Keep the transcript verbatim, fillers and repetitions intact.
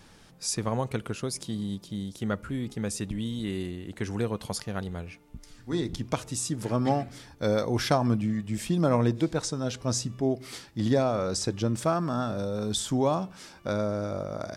C'est vraiment quelque chose qui, qui, qui m'a plu, qui m'a séduit et, et que je voulais retranscrire à l'image. Oui, et qui participe vraiment euh, au charme du, du film. Alors les deux personnages principaux, il y a euh, cette jeune femme, hein, euh, Suha. Euh,